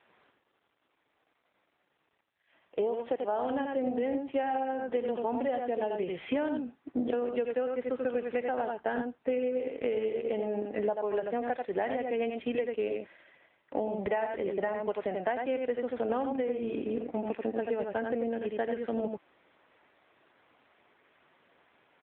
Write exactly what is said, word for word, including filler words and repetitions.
He observado una tendencia de los hombres hacia la agresión. Yo, yo creo que eso se refleja bastante eh, en, en la población carcelaria que hay en Chile, que un gran, el gran porcentaje de presos son hombres y un porcentaje bastante minoritario son mujeres.